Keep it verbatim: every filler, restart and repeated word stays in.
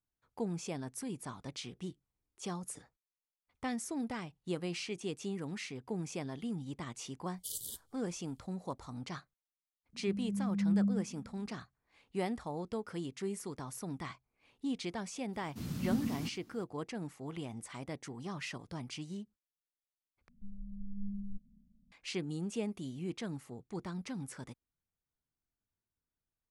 贡献了最早的纸币交子。但宋代也为世界金融史贡献了另一大奇观——恶性通货膨胀。纸币造成的恶性通胀，源头都可以追溯到宋代，一直到现代，仍然是各国政府敛财的主要手段之一，是民间抵御政府不当政策的